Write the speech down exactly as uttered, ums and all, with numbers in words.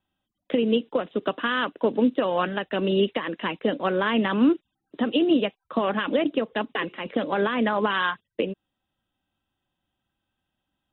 คลินิกกวดสุขภาพครบวงจรแล้วก็มีการขายเครื่องออนไลน์นำทำอีนี่อยากขอถามเรื่องเกี่ยวกับการขายเครื่องออนไลน์เนาะว่าเป็น